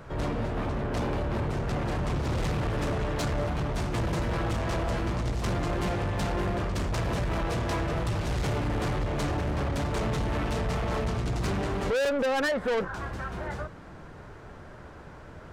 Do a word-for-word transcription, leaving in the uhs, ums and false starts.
เดินเดินให้สุด